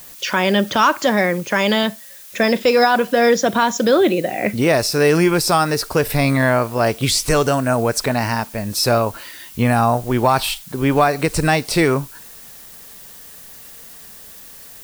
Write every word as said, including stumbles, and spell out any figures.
trying to talk to her and trying to trying to figure out if there's a possibility there. Yeah, so they leave us on this cliffhanger of like, you still don't know what's going to happen. So, you know, we watch, we watch, get to night two.